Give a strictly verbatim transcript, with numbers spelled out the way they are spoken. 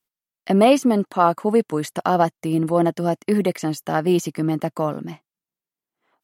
Amazement Park-huvipuisto avattiin vuonna tuhatyhdeksänsataaviisikymmentäkolme.